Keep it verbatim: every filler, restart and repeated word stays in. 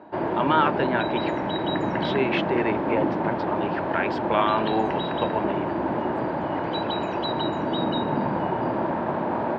a máte nějakých tři, čtyři, pět takzvaných price plánů od toho nej